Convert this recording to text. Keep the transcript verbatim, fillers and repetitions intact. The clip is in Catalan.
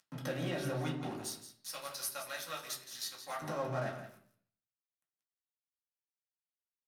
obtenir és de vuit punts, segons estableix la disposició quarta del barem.